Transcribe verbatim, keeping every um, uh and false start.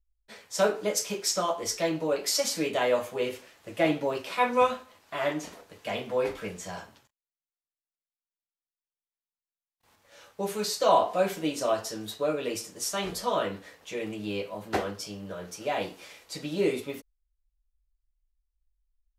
So let's kickstart this Game Boy accessory day off with the Game Boy camera and the Game Boy printer. Well, for a start, both of these items were released at the same time during the year of nineteen ninety-eight to be used with